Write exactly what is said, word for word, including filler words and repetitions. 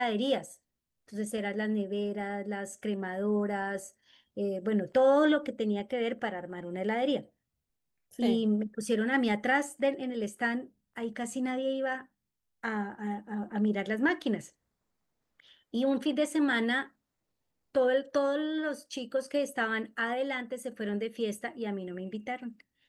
heladerías. Entonces eran las neveras, las cremadoras, eh, bueno, todo lo que tenía que ver para armar una heladería. Y Sí. me pusieron a mí atrás de- en el stand, ahí casi nadie iba a, a- a- a mirar las máquinas. Y un fin de semana, todo el- todos los chicos que estaban adelante se fueron de fiesta y a mí no me invitaron.